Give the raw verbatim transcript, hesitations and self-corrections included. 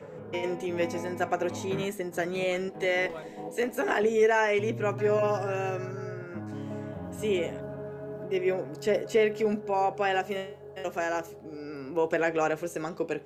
invece senza patrocini, senza niente, senza una lira, e lì proprio um, sì, devi, cioè, cerchi un po', poi alla fine lo fai alla, boh, per la gloria, forse manco per